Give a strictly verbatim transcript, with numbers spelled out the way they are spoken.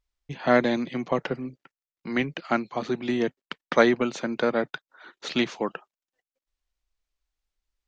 had an important mint and possibly a tribal centre at Sleaford.